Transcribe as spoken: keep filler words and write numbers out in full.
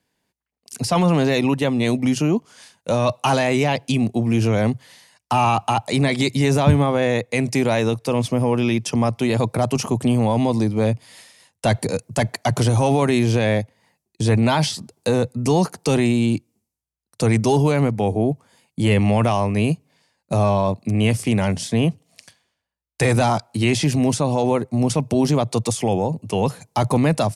Samozrejme, že aj ľudia mne ubližujú, ale aj ja im ubližujem. A, a inak je, je zaujímavé N T Wright, o ktorom sme hovorili, čo má tu jeho kratučkú knihu o modlitbe, tak, tak akože hovorí, že, že náš uh, dlh, ktorý, ktorý dlhujeme Bohu, je morálny, uh, nefinančný. Teda Ježiš musel, hovor, musel používať toto slovo, dlh, ako metaf-